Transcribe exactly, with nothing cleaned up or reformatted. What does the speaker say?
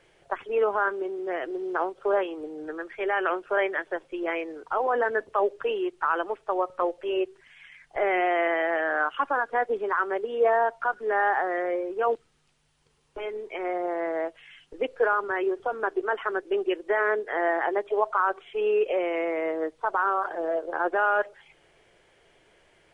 تحليلها من من عنصرين من من خلال عنصرين أساسيين. أولا التوقيت، على مستوى التوقيت حصلت هذه العملية قبل يوم من ذكرى ما يسمى بملحمة بن جردان التي وقعت في سبعة آذار